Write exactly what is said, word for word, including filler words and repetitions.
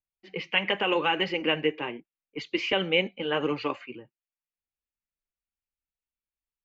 estan catalogades en gran detall, especialment en la drosòfila.